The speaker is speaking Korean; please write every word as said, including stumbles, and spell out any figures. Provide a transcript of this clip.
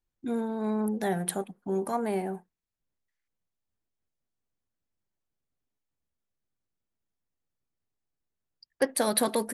음, 네, 저도 공감해요. 그쵸. 저도